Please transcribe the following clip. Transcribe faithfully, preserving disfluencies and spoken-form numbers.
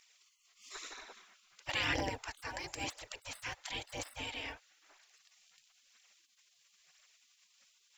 Реальные пацаны, двести пятьдесят третья серия.